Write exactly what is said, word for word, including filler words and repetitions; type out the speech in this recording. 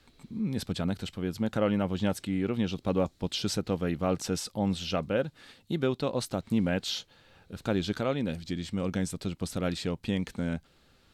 niespodzianek też powiedzmy. Karolina Woźniacki również odpadła po trzysetowej walce z Ons Jabeur i był to ostatni mecz w karierze Karoliny. Widzieliśmy, organizatorzy postarali się o piękny